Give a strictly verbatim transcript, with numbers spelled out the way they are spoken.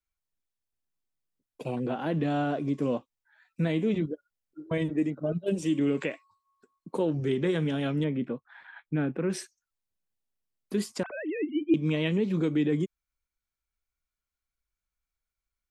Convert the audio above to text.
Kalau nggak ada gitu loh. Nah itu juga main jadi konten sih dulu kayak kok beda ya mie ayamnya gitu. Nah terus terus cara ya, mie ayamnya juga beda gitu.